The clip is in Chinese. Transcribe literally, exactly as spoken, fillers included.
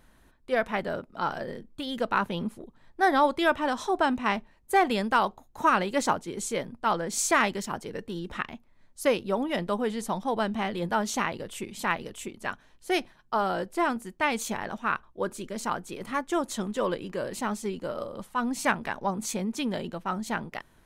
第二拍的呃第一个八分音符，那然后第二拍的后半拍再连到跨了一个小节线，到了下一个小节的第一拍，所以永远都会是从后半拍连到下一个去，下一个去这样。所以呃这样子带起来的话，我几个小节它就成就了一个像是一个方向感，往前进的一个方向感。